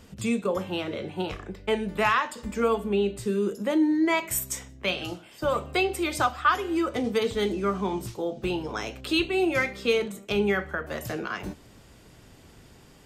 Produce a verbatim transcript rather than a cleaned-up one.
do go hand in hand. And that drove me to the next thing. So think to yourself, how do you envision your homeschool being like? Keeping your kids and your purpose in mind.